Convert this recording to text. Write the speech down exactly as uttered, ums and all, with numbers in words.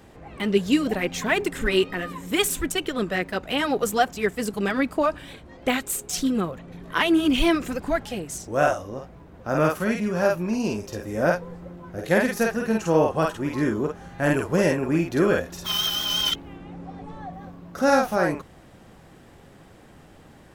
And the you that I tried to create out of this reticulum backup and what was left of your physical memory core, that's T-Mode. I need him for the court case. Well, I'm afraid you have me, Tithia. I can't exactly control what we do and when we do it. Clarifying